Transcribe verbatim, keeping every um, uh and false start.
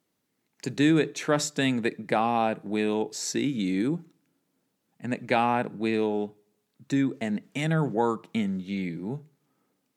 To do it trusting that God will see you and that God will do an inner work in you